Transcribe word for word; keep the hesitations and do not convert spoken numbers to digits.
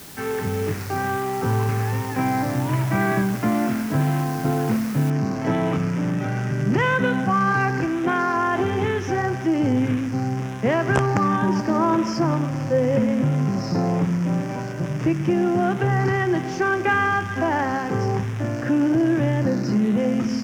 Pick you up and in the trunk I packed cooler and a two-day